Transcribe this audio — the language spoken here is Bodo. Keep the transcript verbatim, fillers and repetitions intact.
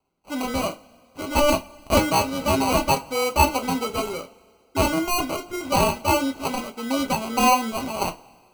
그만해. 그래, 엄마 네가 말했지. 깜짝 놀라요. 나는 뭐 못지가 다음 사람한테 놀다 했네.